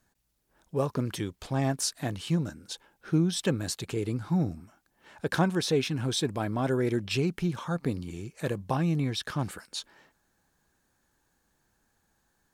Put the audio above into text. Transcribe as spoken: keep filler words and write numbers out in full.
Welcome to Plants and Humans, Who's Domesticating Whom? A conversation hosted by moderator J P Harpignies at a Bioneers conference.